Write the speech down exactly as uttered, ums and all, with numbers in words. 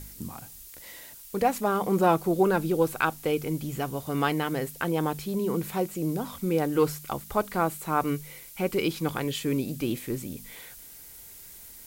mal. Und das war unser Coronavirus-Update in dieser Woche. Mein Name ist Anja Martini und falls Sie noch mehr Lust auf Podcasts haben, hätte ich noch eine schöne Idee für Sie.